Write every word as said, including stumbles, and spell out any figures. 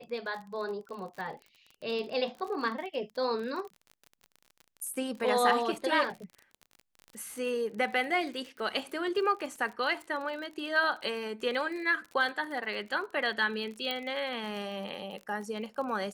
de Bad Bunny como tal. Él, él es como más reggaetón, ¿no? Sí, pero sabes que estoy... trap. Sí, depende del disco. Este último que sacó está muy metido, eh, tiene unas cuantas de reggaetón, pero también tiene eh, canciones como de